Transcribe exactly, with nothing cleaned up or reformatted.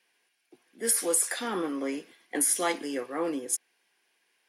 This was commonly and slightly erroneous.